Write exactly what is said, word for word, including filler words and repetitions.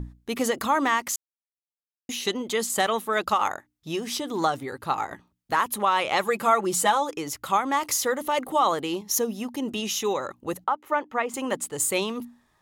Because at CarMax, you shouldn't just settle for a car. You should love your car. That's why every car we sell is CarMax certified quality, so you can be sure with upfront pricing that's the same